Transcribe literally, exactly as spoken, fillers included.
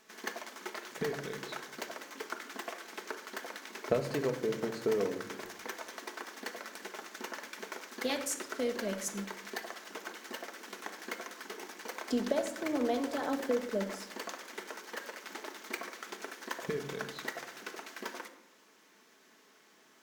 Perfekt. Das ist die Verpflichtungshöhe. Jetzt Filpexen. Die besten Momente auf Filplex. Filplex.